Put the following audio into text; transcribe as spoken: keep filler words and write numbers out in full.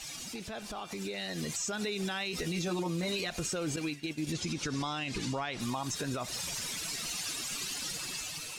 Pep Talk again. It's Sunday night, and these are little mini episodes that we give you just to get your mind right. Mom spends off